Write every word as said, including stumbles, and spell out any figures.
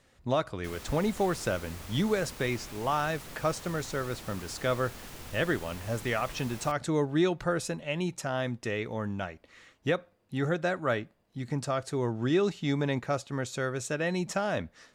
Luckily, with twenty-four seven U S-based live customer service from Discover, everyone has the option to talk to a real person anytime, day or night. Yep, you heard that right. You can talk to a real human in customer service at any time.